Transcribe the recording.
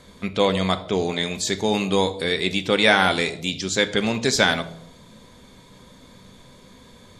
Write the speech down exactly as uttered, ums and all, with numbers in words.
Antonio Mattone, un secondo eh, editoriale di Giuseppe Montesano.